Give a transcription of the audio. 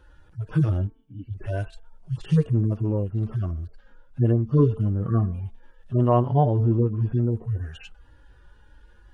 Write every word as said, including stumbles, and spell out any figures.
Upon he passed was taken by the Northern Commons, and imposed on their army, and on all who lived within their quarters.